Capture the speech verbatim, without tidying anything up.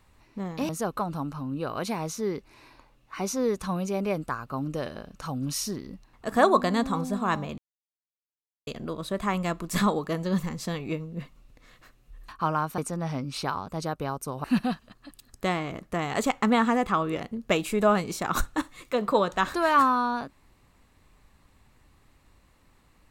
嗯，还是有共同朋友，而且还是还是同一间店打工的同事。可是我跟那个同事后来没联络，所以他应该不知道我跟这个男生的渊源。好啦，真的很小，大家不要做坏。对对，而且啊没有，他在桃园，北区都很小，更扩大。对啊。